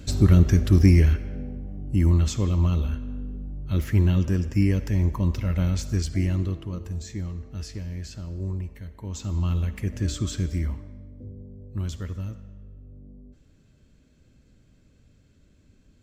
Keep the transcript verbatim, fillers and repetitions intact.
durante tu día y una sola mala, al final del día te encontrarás desviando tu atención hacia esa única cosa mala que te sucedió. ¿No es verdad?